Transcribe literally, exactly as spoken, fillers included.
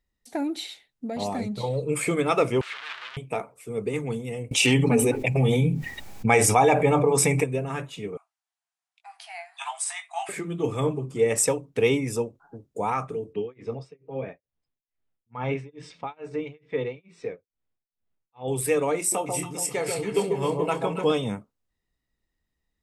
Bastante, Ó, bastante. então, um filme nada a ver, tá? O filme é bem ruim, é antigo, mas é, é ruim, mas vale a pena pra você entender a narrativa. Eu não sei qual filme do Rambo que é, se é o três ou o quatro ou o dois, eu não sei qual é. Mas eles fazem referência aos heróis sauditas que ajudam o Rambo na campanha.